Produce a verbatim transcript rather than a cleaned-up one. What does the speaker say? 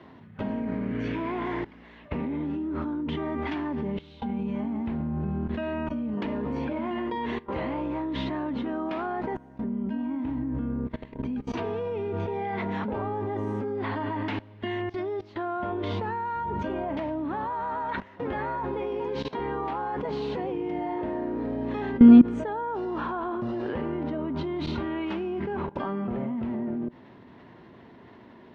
你走后，绿洲只是一个谎言。